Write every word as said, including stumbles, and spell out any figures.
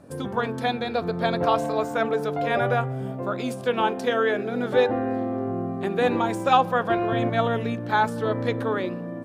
superintendent of the Pentecostal Assemblies of Canada for Eastern Ontario and Nunavut, and then myself, Reverend Ray Miller, lead pastor of Pickering.